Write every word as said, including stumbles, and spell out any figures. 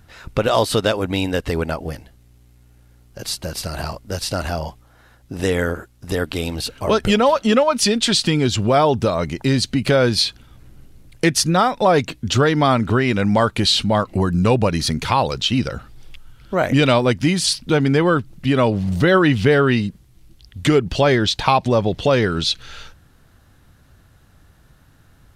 But also that would mean that they would not win. That's that's not how that's not how their their games are. Well, built. you know you know what's interesting as well, Doug, is because it's not like Draymond Green and Marcus Smart were nobodies in college either. Right. You know, like these, I mean, they were, you know, very, very good players, top-level players.